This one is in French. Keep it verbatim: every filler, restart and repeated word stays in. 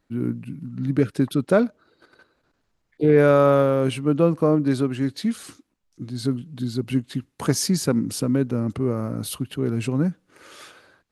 de, de liberté totale. Et euh, je me donne quand même des objectifs, des, ob- des objectifs précis, ça, m- ça m'aide un peu à structurer la journée.